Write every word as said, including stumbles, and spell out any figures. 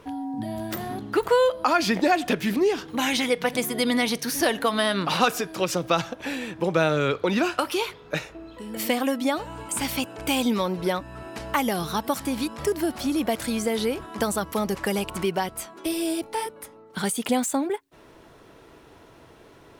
Coucou! Ah, génial, t'as pu venir? Bah, j'allais pas te laisser déménager tout seul quand même. Ah, c'est trop sympa. Bon, ben, euh, on y va? Ok. Faire le bien, ça fait tellement de bien. Alors, rapportez vite toutes vos piles et batteries usagées dans un point de collecte Bébat. Bébat. Recycler ensemble?